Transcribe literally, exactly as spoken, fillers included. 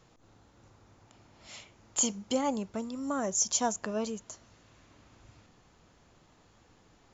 тебя не понимают сейчас говорит